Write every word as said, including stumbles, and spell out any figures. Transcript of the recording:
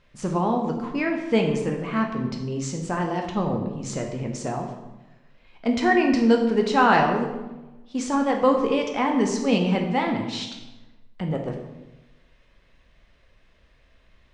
"Of all the queer things that have happened to me since I left home," he said to himself. And turning to look for the child, he saw that both it and the swing had vanished, and that the